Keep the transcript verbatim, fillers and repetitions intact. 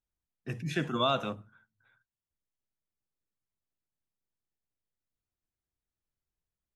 E tu ci hai provato?